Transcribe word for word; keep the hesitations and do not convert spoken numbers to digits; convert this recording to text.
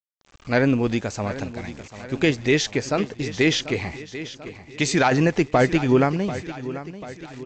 नरेंद्र मोदी का समर्थन करेंगे, क्योंकि इस देश के संत इस देश के हैं, किसी राजनीतिक पार्टी के गुलाम नहीं।